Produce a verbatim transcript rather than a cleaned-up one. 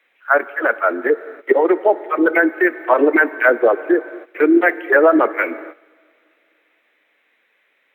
Erkel Efendi, Avrupa Parlamenti Parlament Əzası Tırnak Kelam Efendi.